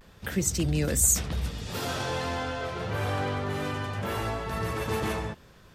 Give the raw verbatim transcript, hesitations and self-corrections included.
Christy Mewis.